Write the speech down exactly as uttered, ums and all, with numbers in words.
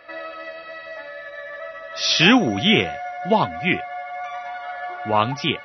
十五夜望月，王建。